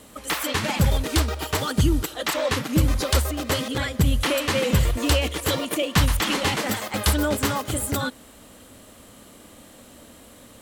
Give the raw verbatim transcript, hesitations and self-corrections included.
Sit back on you while you adore the view. Yo percibe, he might be caving. Yeah, so we take his cue after X and O's and all kissing on.